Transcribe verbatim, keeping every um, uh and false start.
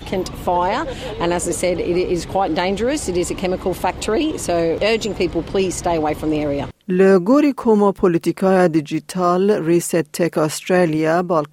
Kent fire, and as I said, it is quite dangerous. It is a chemical factory, so urging people please stay away from the area. لگوری کوما پولیتیکای دیجیتال ریست تک استرالیا